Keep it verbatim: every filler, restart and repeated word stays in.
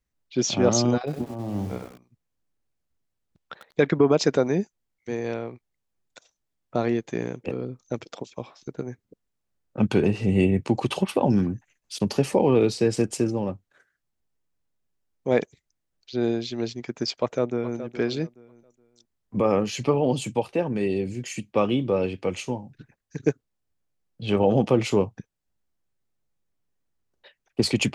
Je suis Ah, Arsenal. Euh, quelques beaux matchs cette année, mais euh, Paris était un peu, un peu trop fort cette année. un peu, et beaucoup trop fort même. Ils sont très forts euh, c- cette saison-là. Ouais, je- j'imagine que tu es supporter de- du P S G. Bah, je suis pas vraiment supporter, mais vu que je suis de Paris, bah, j'ai pas le choix, hein. J'ai vraiment pas le choix. Qu'est-ce que tu